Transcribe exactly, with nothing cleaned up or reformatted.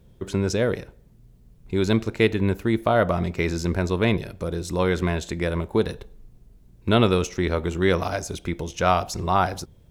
groups in this area. He was implicated in the three firebombing cases in Pennsylvania, but his lawyers managed to get him acquitted. None of those tree huggers realize there's people's jobs and lives